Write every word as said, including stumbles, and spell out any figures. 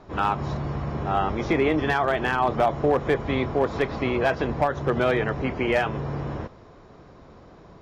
knots. Um, you see the engine out right now is about four fifty, four sixty. That's in parts per million, or P P M.